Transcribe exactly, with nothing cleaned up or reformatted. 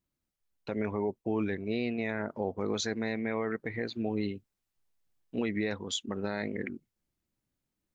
También juego pool en línea o juegos M M O R P Gs muy, muy viejos, ¿verdad? En el,